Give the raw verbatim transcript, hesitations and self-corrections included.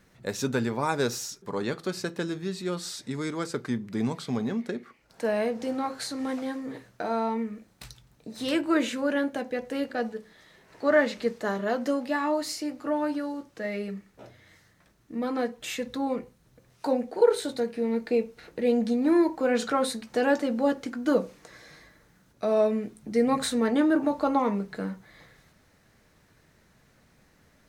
Esi dalyvavęs projektuose televizijos įvairiuose, kaip Dainuok su manim, taip? Taip, Dainuok su manim. Um, jeigu žiūrint apie tai, kad kur aš gitarą daugiausiai grojau, tai mano šitų konkursų tokių, nu, kaip renginių, kur aš grojau su gitara, tai buvo tik du. Um, Dainuok su manim ir Mokonomika.